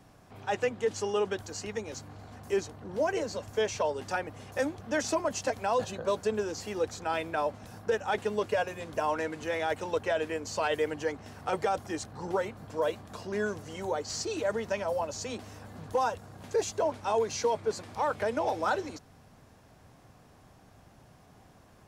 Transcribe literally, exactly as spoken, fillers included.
I think gets a little bit deceiving is, is what is a fish all the time? And, and there's so much technology built into this Helix nine now that I can look at it in down imaging, I can look at it in side imaging. I've got this great, bright, clear view. I see everything I want to see, but fish don't always show up as an arc. I know a lot of these